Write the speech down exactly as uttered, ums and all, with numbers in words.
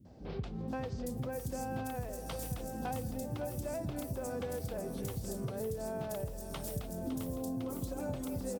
I sympathize, I sympathize with all the side chicks in my life. Ooh, I'm sorry, they